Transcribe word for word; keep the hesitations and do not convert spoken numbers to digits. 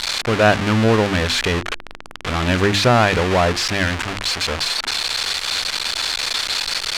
For that no mortal may escape, but on every side a wide snare encompasses us.